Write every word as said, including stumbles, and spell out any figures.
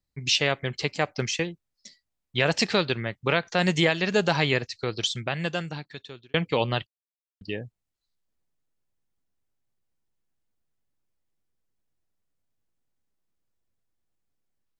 bir şey yapmıyorum. Tek yaptığım şey yaratık öldürmek. Bırak da hani diğerleri de daha yaratık öldürsün. Ben neden daha kötü öldürüyorum ki onlar diye.